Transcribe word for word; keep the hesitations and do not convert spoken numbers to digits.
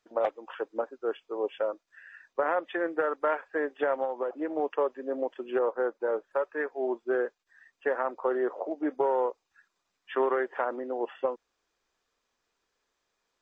مردم خدمتی داشته باشن و همچنین در بحث جمع‌آوری معتادین متجاهل در سطح حوزه که همکاری خوبی با شورای تامین استان